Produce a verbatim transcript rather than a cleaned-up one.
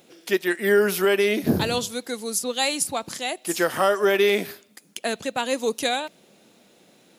Get your ears ready. Alors je veux que vos oreilles soient prêtes. Get your heart ready. Euh, préparez vos cœurs.